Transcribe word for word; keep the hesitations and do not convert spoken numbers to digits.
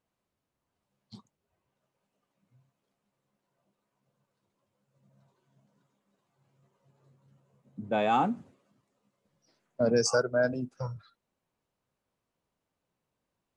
दयान? अरे सर मैं नहीं था।